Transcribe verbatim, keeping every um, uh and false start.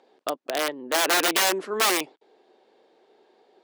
Up and at it again for me.